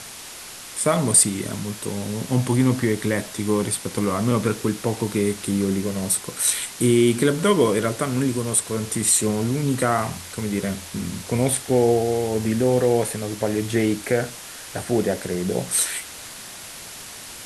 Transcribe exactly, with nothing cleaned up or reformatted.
Salmo sì, è molto, un pochino più eclettico rispetto a loro, almeno per quel poco che, che io li conosco. E i Club Dogo in realtà non li conosco tantissimo, l'unica, come dire, mh, conosco di loro, se non sbaglio, Jake, la Furia credo,